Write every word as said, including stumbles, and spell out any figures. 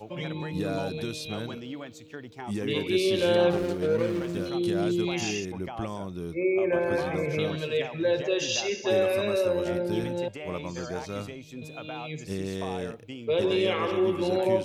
Il y a deux semaines, il y a eu la décision de l'ONU qui a adopté le plan de président Trump et le Hamas l'a rejeté pour la bande de Gaza. Et, et d'ailleurs, aujourd'hui, vous accuse